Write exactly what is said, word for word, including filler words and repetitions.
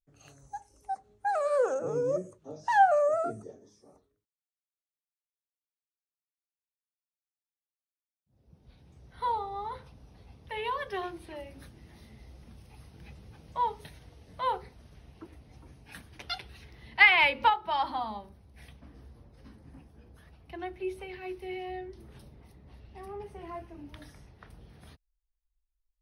Aww, they are dancing. Oh, oh. Hey, Papa! Can I please say hi to him? I want to say hi to Moose.